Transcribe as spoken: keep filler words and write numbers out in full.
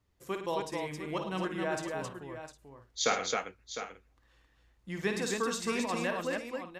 Football team. team. What, what number do you ask for? Seven, seven, seven. Juventus, Juventus first team on Netflix? On Netflix?